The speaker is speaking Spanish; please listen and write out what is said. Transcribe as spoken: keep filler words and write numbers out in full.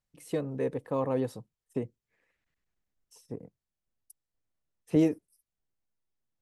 ficción de Pescado Rabioso. Sí, sí. Sí,